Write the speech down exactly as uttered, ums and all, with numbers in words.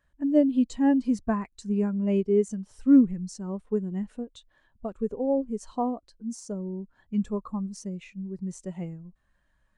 And then he turned his back to the young ladies and threw himself with an effort, but with all his heart and soul, into a conversation with Mister Hale.